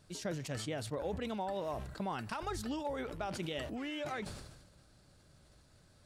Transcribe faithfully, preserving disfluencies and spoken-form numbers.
These treasure chests, yes. We're opening them all up. Come on. How much loot are we about to get? We are...